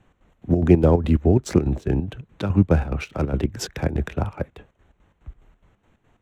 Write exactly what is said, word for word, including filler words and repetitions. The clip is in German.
Wo genau die Wurzeln sind, darüber herrscht allerdings keine Klarheit.